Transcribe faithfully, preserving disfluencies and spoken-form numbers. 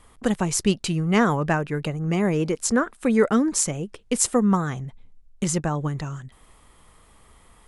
But if I speak to you now about your getting married, it's not for your own sake, it's for mine," Isabel went on.